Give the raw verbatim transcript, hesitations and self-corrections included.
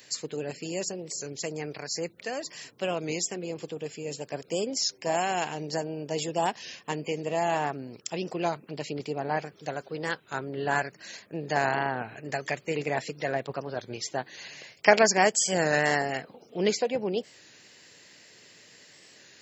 Les fotografies ens ensenyen receptes, però a més també hi ha fotografies de cartells que ens han d'ajudar a entendre, a vincular, en definitiva, l'art de la cuina amb l'art de, del cartell gràfic de l'època modernista. Carles Gaig, eh, una història bonica.